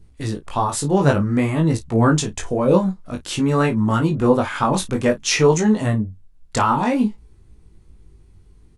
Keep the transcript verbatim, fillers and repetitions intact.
Is it possible that a man is born to toil, accumulate money, build a house, beget children, and die?